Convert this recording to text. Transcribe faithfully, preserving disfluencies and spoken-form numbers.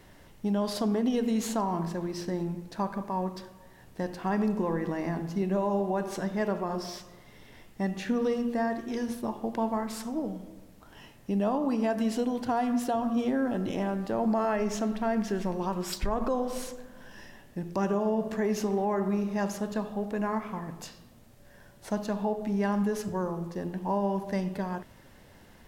You know, so many of these songs that we sing talk about that time in glory land, you know, what's ahead of us. And truly, that is the hope of our soul. You know, we have these little times down here, and, and oh my, sometimes there's a lot of struggles. But oh, praise the Lord, we have such a hope in our heart. Such a hope beyond this world. And oh, thank God.